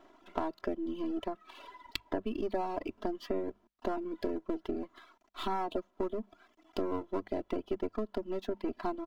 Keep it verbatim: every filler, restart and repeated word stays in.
बात करनी है ईरा। तभी ईरा एकदम से दान होते हुए बोलती है, हाँ आरव बोलो। तो वो कहते हैं कि देखो तुमने जो देखा ना